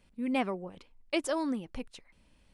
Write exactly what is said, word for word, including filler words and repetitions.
You never would. It's only a picture.